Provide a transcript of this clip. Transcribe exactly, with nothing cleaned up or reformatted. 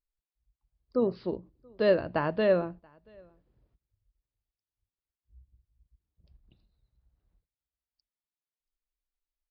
杜甫。对了，答对了。